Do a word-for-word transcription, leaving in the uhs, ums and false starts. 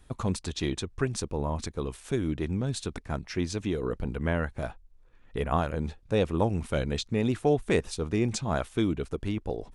constitute a principal article of food in most of the countries of Europe and America. In Ireland, they have long furnished nearly four-fifths of the entire food of the people.